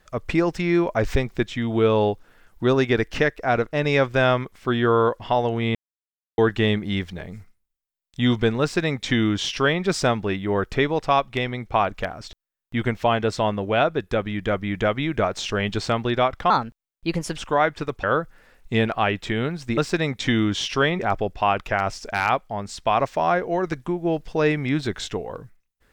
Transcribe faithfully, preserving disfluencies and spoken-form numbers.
appeal to you. I think that you will really get a kick out of any of them for your Halloween board game evening. You've been listening to Strange Assembly, your tabletop gaming podcast. You can find us on the web at w w w dot strange assembly dot com. You can subscribe to the pair in iTunes, the listening to Strange Apple Podcasts app on Spotify, or the Google Play Music Store.